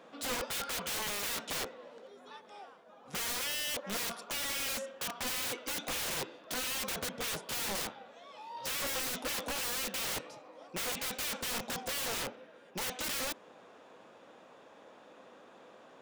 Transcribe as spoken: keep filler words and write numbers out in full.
to academic the law must always apply equally to all the people of Kenya. Jambo lilikuwa kuwa Eldoret na ikakaa kwa mkutano na kila